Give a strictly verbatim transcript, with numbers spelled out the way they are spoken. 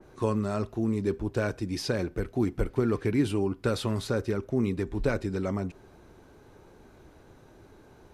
con alcuni deputati di S E L, per cui per quello che risulta sono stati alcuni deputati della maggioranza